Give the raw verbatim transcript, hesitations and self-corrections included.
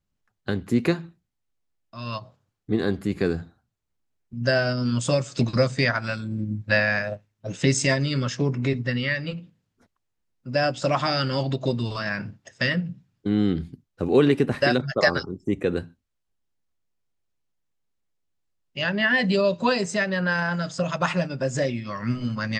انتيكا. اه. مين انتيكا ده؟ ده مصور فوتوغرافي على ال- على الفيس يعني، مشهور جدا يعني. ده بصراحة أنا واخده قدوة يعني، أنت فاهم. امم طب قول لي كده، احكي ده لي في اكتر عن مكانه. انتيكا ده. يعني عادي، هو كويس يعني. أنا أنا بصراحة بحلم أبقى زيه عموما